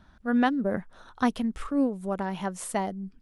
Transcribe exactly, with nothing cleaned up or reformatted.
Remember, I can prove what I have said.